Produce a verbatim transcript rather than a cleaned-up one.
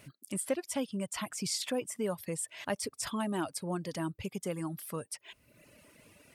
Instead of taking a taxi straight to the office, I took time out to wander down Piccadilly on foot.